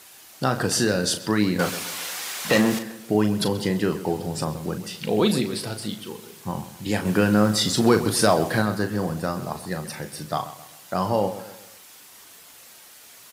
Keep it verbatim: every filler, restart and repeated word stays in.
那可是呢 Spree 呢跟波音中间就有沟通上的问题。我一直以为是他自己做的。哦，两个呢，其实我也不知道，我看到这篇文章，老实讲才知道。然后